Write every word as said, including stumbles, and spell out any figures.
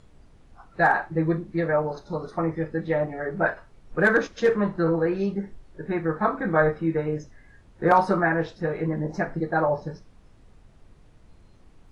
that they wouldn't be available until the twenty-fifth of January, but whatever shipment delayed the Paper Pumpkin by a few days, they also managed to, in an attempt to get that all to